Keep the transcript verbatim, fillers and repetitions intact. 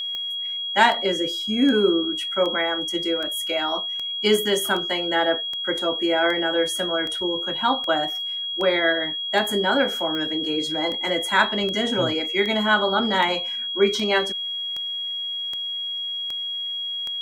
That is a huge program to do at scale. Is this something that a Protopia or another similar tool could help with, where that's another form of engagement and it's happening digitally? Mm-hmm. If you're going to have alumni reaching out to